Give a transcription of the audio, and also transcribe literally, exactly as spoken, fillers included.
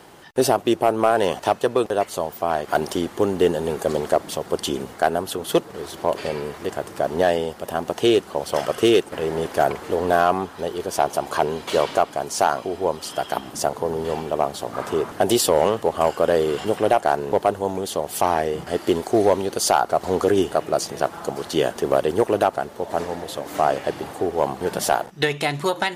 ในสามปีผ่านมาเนี่ยทัพจะเบิ่งระดับสองฝ่ายอันที่พ้นเด่นอันหนึ่งก็เป็นกับสปป.จีนการนำสูงสุดโดยเฉพาะเป็นเลขาธิการใหญ่ประธานประเทศของสองประเทศได้มีการลงนามในเอกสารสำคัญเกี่ยวกับการสร้างผู้ร่วมสตาร์ทอัพสังคมนิยมระหว่างสองประเทศอันที่สองพวกเราก็ได้ยกระดับการพัวพันร่วมมือสองฝ่ายให้เป็นคู่ร่วมยุทธศาสตร์กับฮังการีกับรัฐสันนิบาตกัมพูชีถือว่าได้ยกระดับการพัวพันร่วมมือสองฝ่ายให้เป็นคู่ร่วมยุทธศาสตร์โดยการพัวพัน